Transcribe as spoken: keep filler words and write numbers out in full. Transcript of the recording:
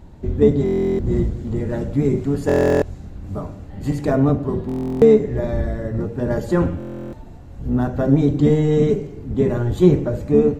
Les, les, les radios et tout ça, bon, jusqu'à me proposer l'opération. Ma famille était dérangée parce que